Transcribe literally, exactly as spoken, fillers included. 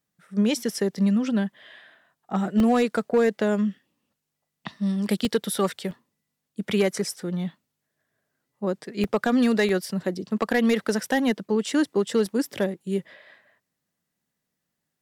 в месяц, и это не нужно, но и какое-то, какие-то тусовки и приятельствования. Вот. И пока мне удается находить. Ну, по крайней мере, в Казахстане это получилось, получилось быстро, и